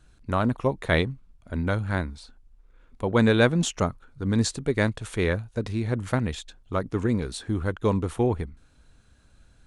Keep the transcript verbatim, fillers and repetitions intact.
Nine o'clock came, and no hands. But when eleven struck, the minister began to fear that he had vanished like the ringers who had gone before him.